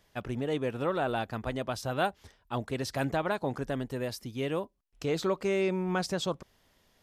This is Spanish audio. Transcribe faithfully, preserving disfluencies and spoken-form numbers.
La primera Iberdrola la campaña pasada, aunque eres cántabra, concretamente de Astillero. ¿Qué es lo que más te ha sorprendido